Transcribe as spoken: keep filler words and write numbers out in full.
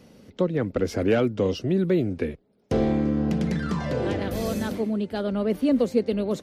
Victoria Empresarial dos mil veinte. Aragón ha comunicado novecientos siete nuevos